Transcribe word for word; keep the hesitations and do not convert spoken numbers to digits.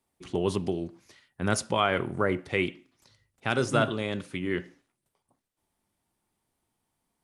plausible, and that's by Ray Peat. How does that land for you?